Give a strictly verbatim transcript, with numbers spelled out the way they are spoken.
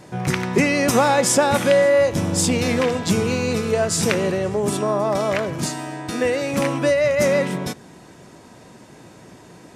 E vai saber se um dia seremos nós. Nenhum beijo